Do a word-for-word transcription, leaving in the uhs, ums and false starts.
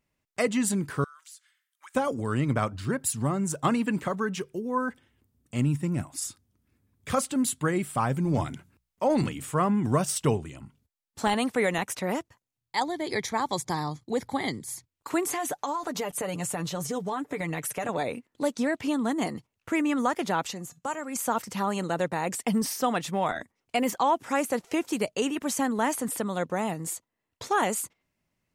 edges and curves without worrying about drips, runs, uneven coverage, or anything else. Custom Spray five in one. Only from Rust-Oleum. Planning for your next trip? Elevate your travel style with Quince. Quince has all the jet-setting essentials you'll want for your next getaway, like European linen, premium luggage options, buttery soft Italian leather bags, and so much more. And is all priced at fifty to eighty percent less than similar brands. Plus,